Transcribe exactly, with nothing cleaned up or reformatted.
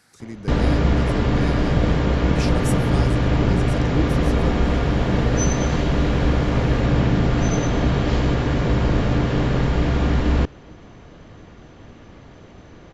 התחיל להתדיין, בשביל השפה הזאת, זה קצת לוקסוס.